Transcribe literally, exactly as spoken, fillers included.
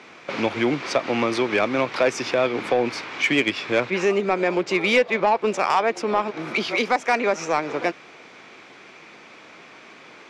Noch jung, sagen wir mal so. Wir haben ja noch dreißig Jahre vor uns. Schwierig, ja. Wir sind nicht mal mehr motiviert, überhaupt unsere Arbeit zu machen. Ich, ich weiß gar nicht, was ich sagen soll.